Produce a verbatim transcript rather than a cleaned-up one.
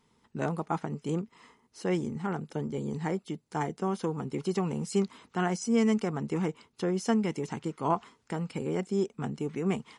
兩個百分點。雖然克林頓仍然喺絕大多數民調之中領先，但係 C N N 嘅民調係最新嘅調查結果。近期嘅一啲民調表明，